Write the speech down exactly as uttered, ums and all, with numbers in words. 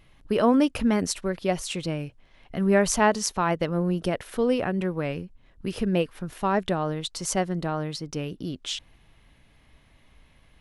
We only commenced work yesterday, and we are satisfied that when we get fully underway, we can make from five dollars to seven dollars a day each.